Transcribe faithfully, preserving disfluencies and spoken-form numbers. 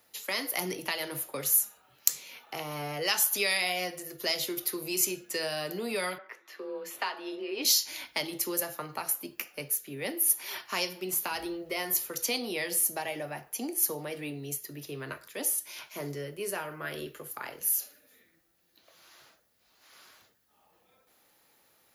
France and Italian, of course. Uh, last year I had the pleasure to visit uh, New York to study English, and it was a fantastic experience. I have been studying dance for ten years, but I love acting, so my dream is to become an actress, and uh, these are my profiles.